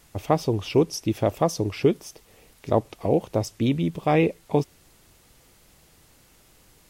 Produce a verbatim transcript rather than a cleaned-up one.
Verfassungsschutz die Verfassung schützt, glaubt auch, dass Babybrei aus